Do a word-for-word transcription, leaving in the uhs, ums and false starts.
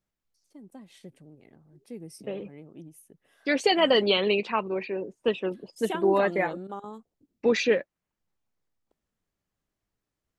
现在是中年人，这个形容很有意思。就是现在的年龄差不多是四十四十多这样吗？不是，